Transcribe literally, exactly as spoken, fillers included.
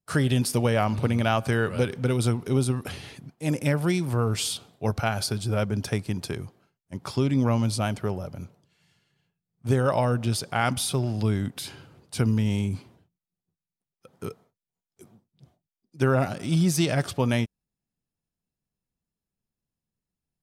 credence the way I'm putting it out there, right. but but it was a it was a in every verse or passage that I've been taken to, including Romans nine through eleven, there are just absolute, to me, uh, there are easy explanations.